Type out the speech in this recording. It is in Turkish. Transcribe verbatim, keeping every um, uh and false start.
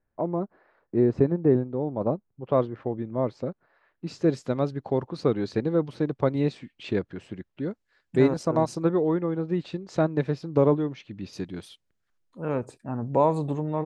Ama e, senin de elinde olmadan bu tarz bir fobin varsa ister istemez bir korku sarıyor seni ve bu seni paniğe sü- şey yapıyor, sürüklüyor. Beynin Evet, sana evet. aslında bir oyun oynadığı için sen nefesin daralıyormuş gibi hissediyorsun. Evet. Yani bazı durumlarda